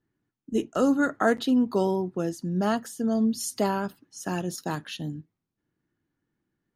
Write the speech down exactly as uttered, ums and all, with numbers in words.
The overarching goal was maximum staff satisfaction.